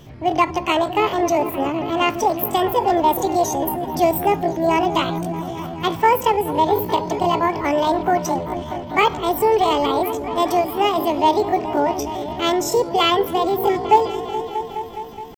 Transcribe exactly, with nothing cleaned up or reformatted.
with Doctor Kanika and Jyotsna, and after extensive investigations, Jyotsna put me on a diet. At first I was very skeptical about online coaching, but I soon realized that Jyotsna is a very good coach and she plans very simple